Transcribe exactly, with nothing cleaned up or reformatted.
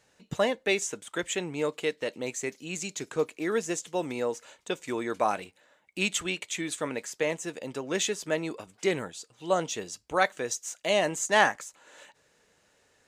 Plant-based subscription meal kit that makes it easy to cook irresistible meals to fuel your body. Each week, choose from an expansive and delicious menu of dinners, lunches, breakfasts, and snacks.